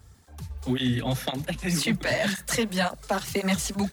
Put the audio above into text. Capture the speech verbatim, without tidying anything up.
Oui, enfin. Super, très bien, parfait, merci beaucoup.